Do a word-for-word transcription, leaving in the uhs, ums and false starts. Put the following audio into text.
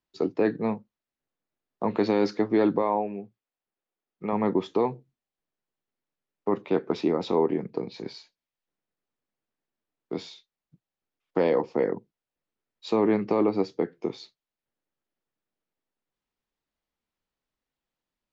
el tecno, aunque sabes que fui al Baum, no me gustó porque pues iba sobrio, entonces pues feo, feo, sobrio en todos los aspectos.